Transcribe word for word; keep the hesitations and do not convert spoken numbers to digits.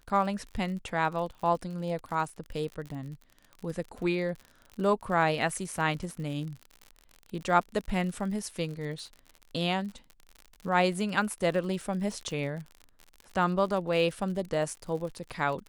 Carling's pen travelled haltingly across the paper then, with a queer, low cry as he signed his name. He dropped the pen from his fingers, and, rising unsteadily from his chair, stumbled away from the desk towards the couch